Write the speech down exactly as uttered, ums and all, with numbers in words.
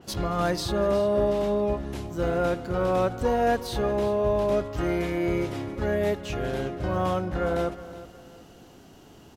My soul, the God that sought thee, wretched wanderer,